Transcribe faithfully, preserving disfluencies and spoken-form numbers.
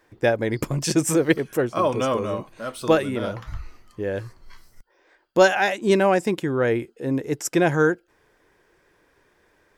that many punches of a person. Oh no, no, absolutely. But you not. know, yeah. But I, you know, I think you're right, and it's gonna hurt.